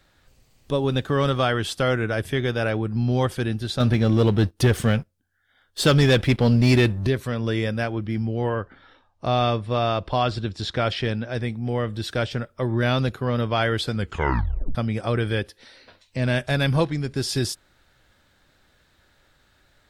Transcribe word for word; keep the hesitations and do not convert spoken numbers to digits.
But when the coronavirus started, I figured that I would morph it into something a little bit different, something that people needed differently, and that would be more of uh, positive discussion. I think more of discussion around the coronavirus and the coming out of it. And, I, and I'm hoping that this is